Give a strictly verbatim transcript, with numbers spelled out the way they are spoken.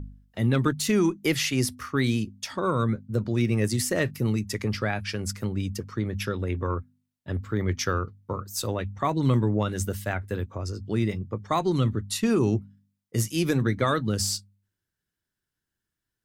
And number two, if she's preterm, the bleeding, as you said, can lead to contractions, can lead to premature labor and premature birth. So like problem number one is the fact that it causes bleeding. But problem number two is even regardless,